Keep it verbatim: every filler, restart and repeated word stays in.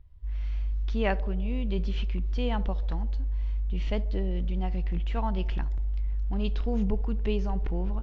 qui a connu des difficultés importantes du fait d'une agriculture en déclin. On y trouve beaucoup de paysans pauvres